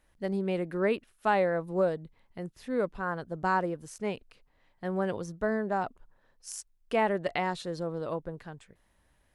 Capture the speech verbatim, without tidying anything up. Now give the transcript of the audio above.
Then he made a great fire of wood, and threw upon it the body of the snake, and when it was burned up, scattered the ashes over the open country.